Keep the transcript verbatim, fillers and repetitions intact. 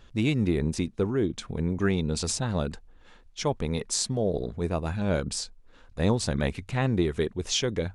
The Indians eat the root when green as a salad, chopping it small with other herbs. They also make a candy of it with sugar.